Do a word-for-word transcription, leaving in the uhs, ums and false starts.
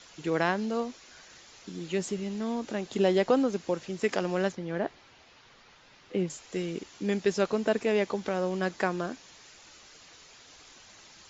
llorando. Y yo así de, no, tranquila. Ya cuando se, por fin se calmó la señora, este, me empezó a contar que había comprado una cama